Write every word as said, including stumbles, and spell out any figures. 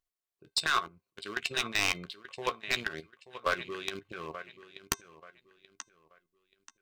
The town was originally named Fort Henry by William Hill.